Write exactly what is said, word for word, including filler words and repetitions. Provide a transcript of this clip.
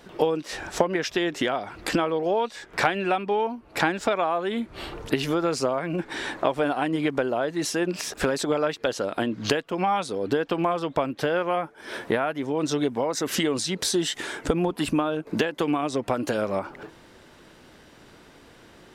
Und vor mir steht, ja, knallrot, kein Lambo, kein Ferrari. Ich würde sagen, auch wenn einige beleidigt sind, vielleicht sogar leicht besser. Ein De Tomaso, De Tomaso Pantera. Ja, die wurden so gebaut, so vierundsiebzig, vermute ich mal, De Tomaso Pantera.